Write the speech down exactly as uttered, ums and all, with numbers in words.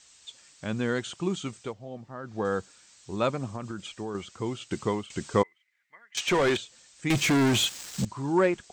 And they're exclusive to Home Hardware, eleven hundred stores coast to coast to coast. Mark's Choice features great